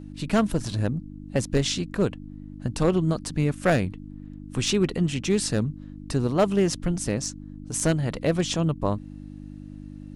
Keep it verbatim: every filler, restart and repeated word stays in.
She comforted him as best she could, and told him not to be afraid, for she would introduce him to the loveliest princess the sun had ever shone upon.